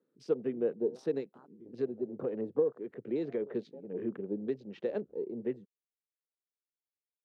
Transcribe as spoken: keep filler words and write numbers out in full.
something that, that Sinek sort of didn't put in his book a couple of years ago, because, you know, who could have envisaged it? And envisaged